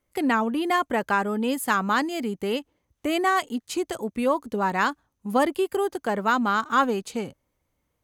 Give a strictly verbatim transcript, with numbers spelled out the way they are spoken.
એક નાવડીના પ્રકારોને સામાન્ય રીતે તેના ઇચ્છિત ઉપયોગ દ્વારા વર્ગીકૃત કરવામાં આવે છે.